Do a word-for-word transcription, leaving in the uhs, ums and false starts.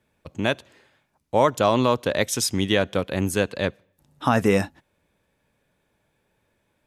dot net or download the access media dot n z app. Hi there.